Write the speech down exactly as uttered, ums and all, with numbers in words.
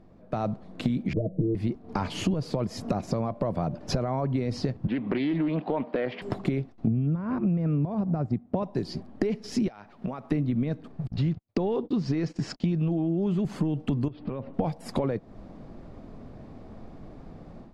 que já teve a sua solicitação aprovada. Será uma audiência de brilho inconteste, porque na menor das hipóteses, ter-se-á um atendimento de todos esses que no usufruto dos transportes coletivos